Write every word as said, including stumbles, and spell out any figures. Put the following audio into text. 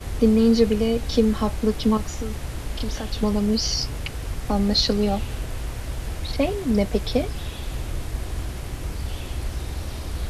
Dinleyince bile kim haklı, kim haksız, kim saçmalamış anlaşılıyor. Şey ne peki?